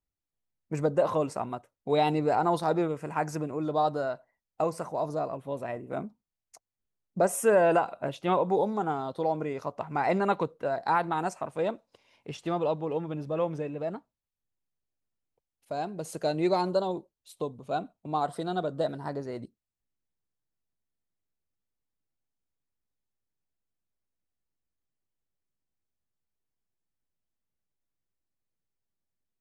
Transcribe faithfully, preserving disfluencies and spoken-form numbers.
مش بتضايق خالص عامه، ويعني ب- انا وصحابي في الحجز بنقول لبعض اوسخ وافظع الالفاظ عادي، فاهم؟ بس آه، لا، الشتيمه باب وام انا طول عمري خط احمر، مع ان انا كنت آه، قاعد مع ناس حرفيا الشتيمه بالاب والام بالنسبه لهم زي اللبانه، فاهم؟ بس كانوا يجوا عندنا ستوب، فاهم؟ هم عارفين انا بتضايق من حاجه زي دي.